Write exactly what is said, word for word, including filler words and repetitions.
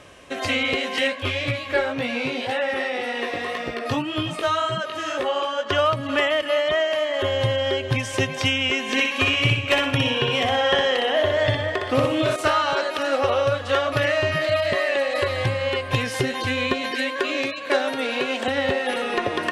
चीज की कमी है, तुम साथ हो जो मेरे, किस चीज की कमी है, तुम साथ हो जो मेरे, किस चीज की कमी है।